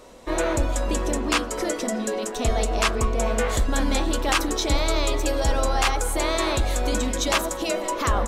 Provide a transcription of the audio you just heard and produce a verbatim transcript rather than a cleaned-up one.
Thinking we could communicate like every day. My man, he got two chains, he let away I sang. Did you just hear how